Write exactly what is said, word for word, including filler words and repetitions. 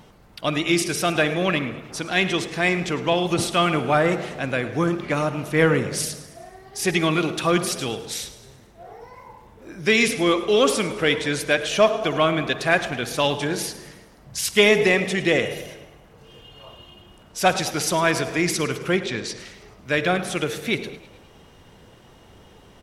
On the Easter Sunday morning, some angels came to roll the stone away, and they weren't garden fairies, sitting on little toadstools. These were awesome creatures that shocked the Roman detachment of soldiers, scared them to death. Such is the size of these sort of creatures. They don't sort of fit